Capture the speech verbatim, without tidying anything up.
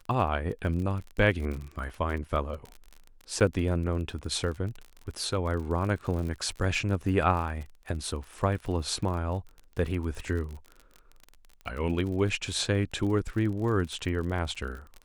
"I am not begging, my fine fellow," said the unknown to the servant, with so ironical an expression of the eye, and so frightful a smile, that he withdrew. "I only wish to say two or three words to your master,